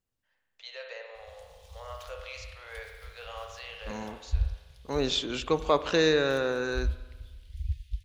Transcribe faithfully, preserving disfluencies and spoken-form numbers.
Puis là, ben, mon, mon entreprise peut, peut grandir euh, Mm. comme ça. Oui, je, je comprends. Après, euh,